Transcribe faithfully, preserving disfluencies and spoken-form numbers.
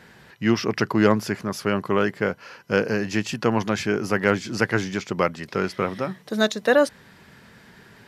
już oczekujących na swoją kolejkę e, e, dzieci, to można się zagazić, zakazić jeszcze bardziej. To jest prawda? To znaczy teraz